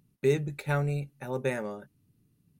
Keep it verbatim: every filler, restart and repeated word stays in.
Bibb County, Alabama.